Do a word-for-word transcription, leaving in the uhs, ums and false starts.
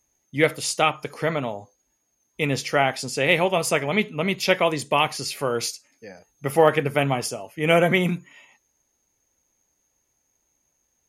you have to stop the criminal in his tracks and say, hey, hold on a second. Let me, let me check all these boxes first yeah. before I can defend myself. You know what I mean?